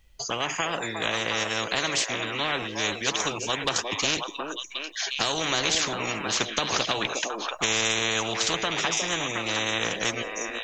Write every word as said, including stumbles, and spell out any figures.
صراحة أنا مش من النوع اللي بيدخل المطبخ كتير، أو ماليش في في الطبخ أوي. إيه، وخصوصا حاسس إن إن